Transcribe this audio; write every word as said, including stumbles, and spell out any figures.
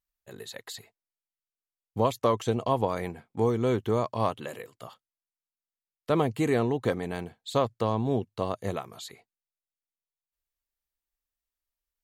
Vastauksen avain voi löytyä Adlerilta. Tämän kirjan lukeminen saattaa muuttaa elämäsi.